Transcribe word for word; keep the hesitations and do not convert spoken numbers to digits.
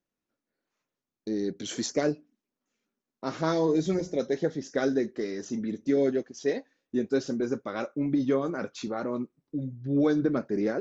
eh, pues fiscal. Ajá, o es una estrategia fiscal de que se invirtió, yo qué sé, y entonces en vez de pagar un billón, archivaron un buen de material